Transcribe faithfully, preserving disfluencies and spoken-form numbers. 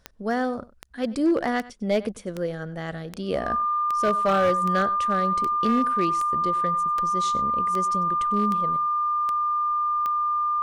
Well, I do act negatively on that idea, so far as not trying to increase the difference of position existing between him and